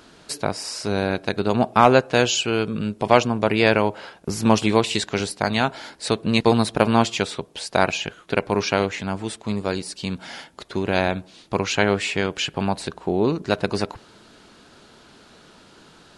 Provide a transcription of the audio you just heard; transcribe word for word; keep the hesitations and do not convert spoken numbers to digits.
z tego domu, ale też poważną barierą z możliwości skorzystania są niepełnosprawności osób starszych, które poruszają się na wózku inwalidzkim, które poruszają się przy pomocy kół, dlatego zakup